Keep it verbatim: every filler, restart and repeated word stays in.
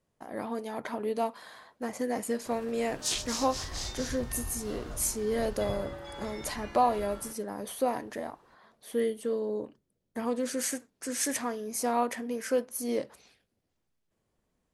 然后你要考虑到哪些哪些方面，然后就是自己企业的嗯财报也要自己来算，这样，所以就然后就是市就市场营销、产品设计。